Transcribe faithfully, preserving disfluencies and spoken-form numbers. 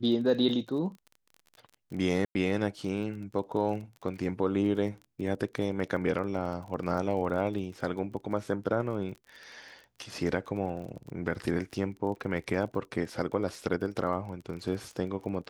Bien, Dariel, ¿y tú? Bien, bien, aquí un poco con tiempo libre. Fíjate que me cambiaron la jornada laboral y salgo un poco más temprano y quisiera como invertir el tiempo que me queda porque salgo a las tres del trabajo, entonces tengo como